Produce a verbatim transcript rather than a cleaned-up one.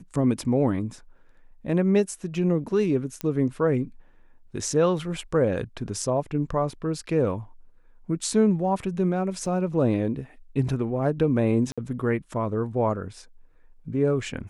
from its moorings, and amidst the general glee of its living freight, the sails were spread to the soft and prosperous gale, which soon wafted them out of sight of land into the wide domains of the great Father of Waters, the ocean.